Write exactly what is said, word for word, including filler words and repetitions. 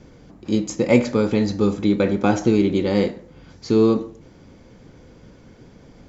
it's the ex boyfriend's birthday but he passed away already right so